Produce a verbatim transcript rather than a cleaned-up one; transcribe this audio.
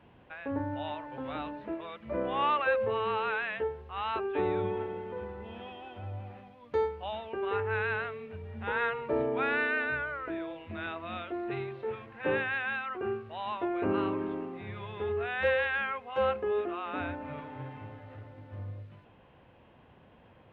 Or who else could qualify after you? Hold my hand and swear you'll never cease to care, for without you there, what would I do?